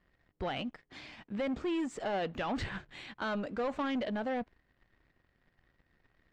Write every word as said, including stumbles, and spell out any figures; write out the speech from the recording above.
blank, then please uh, don't. um, go find another